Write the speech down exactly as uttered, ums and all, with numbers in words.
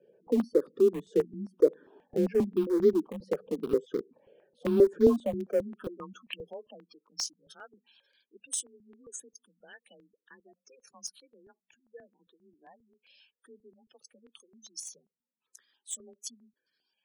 concerto de soliste, un jeune déroulé des concertos de Grosso. Son influence en Italie comme dans toute l'Europe a été considérable et peut se mesurer au fait que Bach a adapté et transcrit d'ailleurs plus d'œuvres de Vivaldi que de n'importe quel autre musicien. Son activité